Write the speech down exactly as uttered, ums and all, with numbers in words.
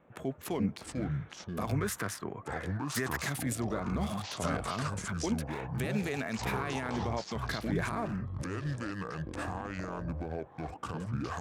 pro Pfund. Warum ist das so? Wird Kaffee sogar noch teurer? Und werden wir in ein paar Jahren überhaupt noch Kaffee haben? Werden wir in ein paar Jahren überhaupt noch Kaffee haben?